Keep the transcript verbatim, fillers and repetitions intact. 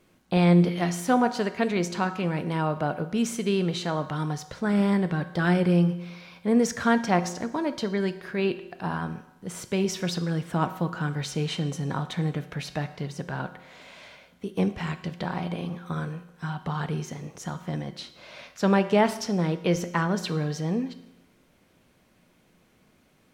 And uh, so much of the country is talking right now about obesity, Michelle Obama's plan, about dieting. And in this context, I wanted to really create um, the space for some really thoughtful conversations and alternative perspectives about the impact of dieting on uh, bodies and self-image. So my guest tonight is Alice Rosen.